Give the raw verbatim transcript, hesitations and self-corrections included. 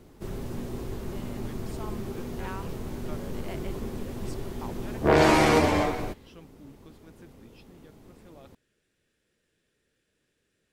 som er шампунь косметичний як профілактика.